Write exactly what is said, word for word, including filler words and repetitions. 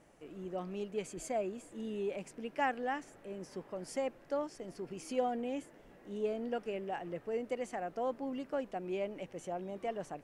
y dos mil dieciséis y explicarlas en sus conceptos, en sus visiones y en lo que les puede interesar a todo público y también especialmente a los artistas.